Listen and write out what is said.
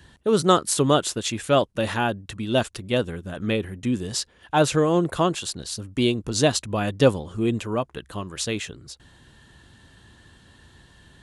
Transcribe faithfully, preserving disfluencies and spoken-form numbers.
It was not so much that she felt they had to be left together that made her do this, as her own consciousness of being possessed by a devil who interrupted conversations.